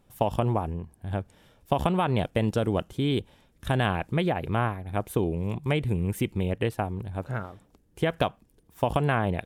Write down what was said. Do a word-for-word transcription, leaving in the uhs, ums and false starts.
Falcon วันนะครับ Falcon วันเนี่ยเป็นจรวดที่ขนาดไม่ใหญ่มากนะครับสูงไม่ถึงสิบเมตรด้วยซ้ำนะครับเทียบกับ Falcon ไนน์เนี่ย